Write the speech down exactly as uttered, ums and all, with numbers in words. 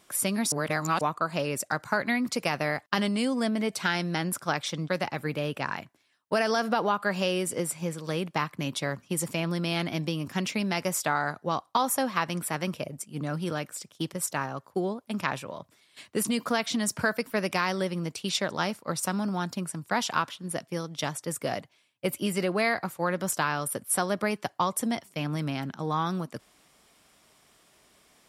singer-songwriter Walker Hayes are partnering together on a new limited-time men's collection for the everyday guy. What I love about Walker Hayes is his laid-back nature. He's a family man and being a country megastar while also having seven kids. You know he likes to keep his style cool and casual. This new collection is perfect for the guy living the t-shirt life or someone wanting some fresh options that feel just as good. It's easy to wear, affordable styles that celebrate the ultimate family man along with the